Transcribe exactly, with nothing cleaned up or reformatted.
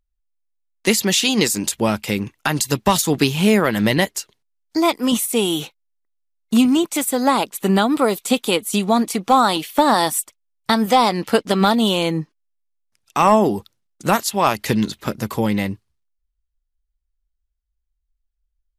This machine isn't working, and the bus will be here in a minute. Let me see. You need to select the number of tickets you want to buy first, and then put the money in. Oh, that's why I couldn't put the coin in.